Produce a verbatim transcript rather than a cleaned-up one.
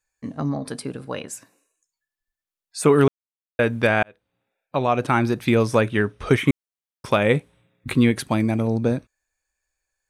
in a multitude of ways. So earlier you said that a lot of times it feels like you're pushing play. Can you explain that a little bit?